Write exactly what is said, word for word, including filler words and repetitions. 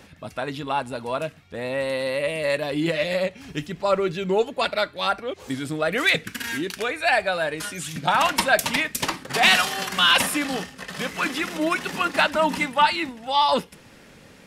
Batalha de lados agora. Pera aí, é. Equiparou de novo, quatro a quatro. Fiz um Line Rip. E pois é, galera, esses rounds aqui deram o máximo. Depois de muito pancadão que vai e volta.